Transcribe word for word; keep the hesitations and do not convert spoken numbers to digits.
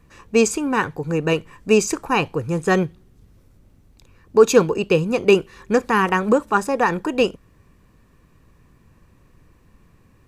vì sinh mạng của người bệnh, vì sức khỏe của nhân dân. Bộ trưởng Bộ Y tế nhận định nước ta đang bước vào giai đoạn quyết định